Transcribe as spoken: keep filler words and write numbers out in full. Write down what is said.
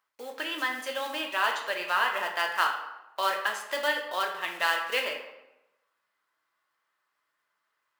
ऊपरी मंजिलों में राज परिवार रहता था और अस्तबल और भंडार गृह